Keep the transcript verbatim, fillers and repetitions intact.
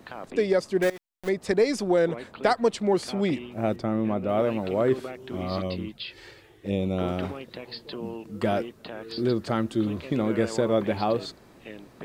Copy. Yesterday made today's win right that much more sweet. I had time with my daughter and my wife, um, and uh, got a little time to, you know, get settled at the house.